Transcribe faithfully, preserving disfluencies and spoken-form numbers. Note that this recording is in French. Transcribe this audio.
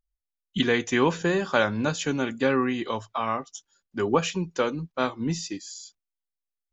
Il a été offert à la National Gallery of Art de Washington par Mrs.